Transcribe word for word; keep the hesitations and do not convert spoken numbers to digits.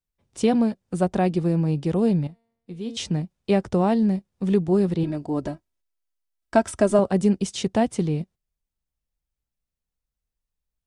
Темы, затрагиваемые героями, вечны и актуальны в любое время года. Как сказал один из читателей,